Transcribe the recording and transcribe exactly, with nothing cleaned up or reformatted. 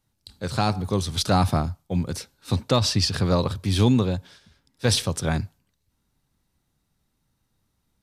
Het gaat bij Koolstorf Ostrava om het fantastische, geweldige, bijzondere festivalterrein.